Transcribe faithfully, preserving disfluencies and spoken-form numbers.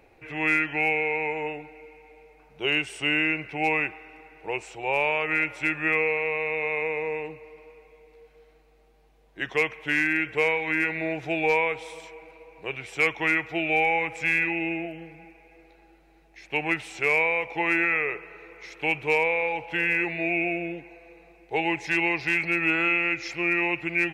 Твоего, да и Сын Твой прославит Тебя. И как Ты дал Ему власть над всякою плотью, чтобы всякое, что дал Ты Ему, получило жизнь вечную от Него.